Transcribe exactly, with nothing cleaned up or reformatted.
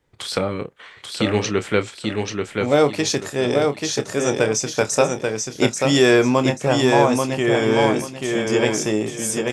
tout ça, euh, tout qui ça, longe le fleuve, qui longe le fleuve. Ouais, ok, je serais très, ouais, ok, je serais très intéressé de faire ça. Et puis, euh, monétairement, est-ce que, est-ce que tu dirais que c'est